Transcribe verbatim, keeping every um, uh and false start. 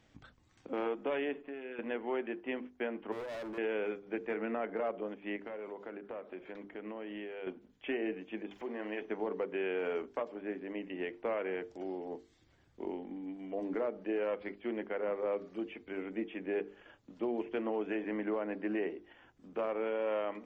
Da, este nevoie de timp pentru a le determina gradul în fiecare localitate, fiindcă noi, ce, ce dispunem, este vorba de patruzeci de mii de hectare cu un grad de afecțiune care ar aduce prejudicii de două sute nouăzeci de milioane de lei. Dar